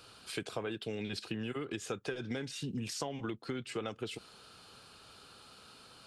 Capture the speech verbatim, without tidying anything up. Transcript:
fait travailler ton esprit mieux et ça t'aide même s'il semble que tu as l'impression